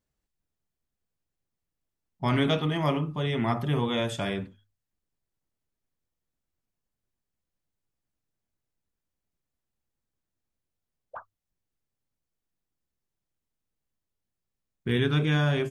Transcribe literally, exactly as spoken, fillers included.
Conway का तो नहीं मालूम, पर ये मात्रे हो गया शायद। पहले तो क्या